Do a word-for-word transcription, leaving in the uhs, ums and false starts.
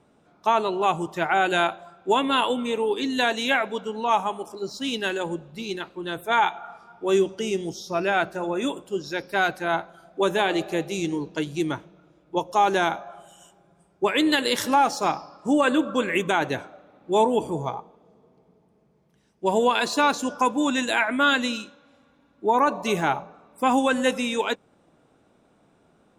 قال الله تعالى: وما أمروا إلا ليعبدوا الله مخلصين له الدين حنفاء ويقيموا الصلاة ويؤتوا الزكاة وذلك دين القيمة. وقال: وإن الإخلاص هو لب العبادة وروحها، وهو أساس قبول الأعمال وردها، فهو الذي يؤدي